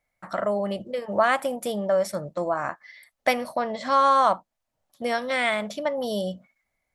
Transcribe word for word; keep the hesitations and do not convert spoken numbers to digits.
อยากรู้นิดนึงว่าจริงๆโดยส่วนตัวเป็นคนชอบเนื้องานที่มันมี